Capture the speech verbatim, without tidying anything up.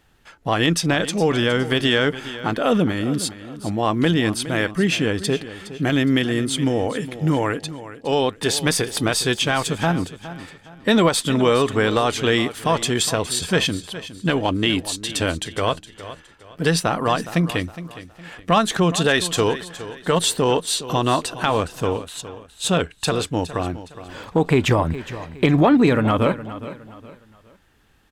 By internet, audio, video, and other means, and while millions may appreciate it, many millions more ignore it or dismiss its message out of hand. In the Western world, we're largely far too self-sufficient. No one needs to turn to God. But is that right thinking? Brian's called today's talk, God's Thoughts Are Not Our Thoughts. So, tell us more, Brian. Okay, John. In one way or another,